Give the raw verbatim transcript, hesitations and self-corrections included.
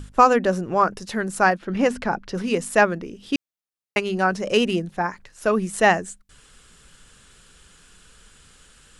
Father doesn't want to turn aside from his cup till he is seventy. He's hanging on to eighty, in fact, so he says.